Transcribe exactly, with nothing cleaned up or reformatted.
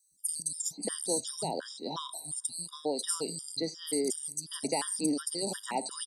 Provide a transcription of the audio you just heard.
做出来的时候，我就就是回家听，就是回家做一